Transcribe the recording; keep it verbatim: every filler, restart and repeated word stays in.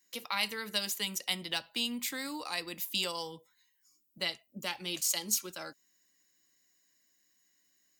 if either of those things ended up being true, I would feel that that made sense with our